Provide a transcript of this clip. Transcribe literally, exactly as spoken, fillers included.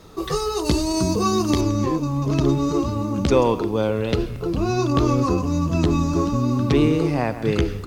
Don't worry, be happy.